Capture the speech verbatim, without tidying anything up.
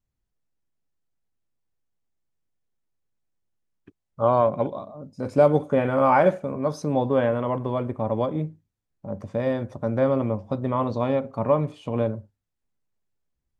اه أب- تلاقي ابوك، يعني انا عارف نفس الموضوع، يعني انا برضو والدي كهربائي، انت فاهم، فكان دايما لما ياخدني معاه وانا صغير كرهني في الشغلانه.